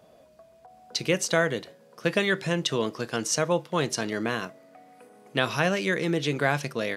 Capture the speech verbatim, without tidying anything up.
To get started, click on your pen tool and click on several points on your map. Now highlight your image and graphic layer